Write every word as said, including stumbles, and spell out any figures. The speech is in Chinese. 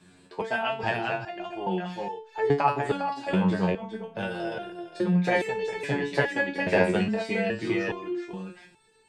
妥善安排一下，然后然后还是大部分采用这种这种呃这种债券的债券债券里面再分一些，比如说说